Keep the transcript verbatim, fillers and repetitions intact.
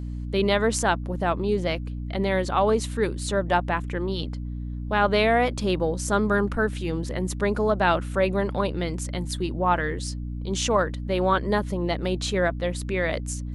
They never sup without music, and there is always fruit served up after meat. While they are at table, some burn perfumes and sprinkle about fragrant ointments and sweet waters. In short, they want nothing that may cheer up their spirits.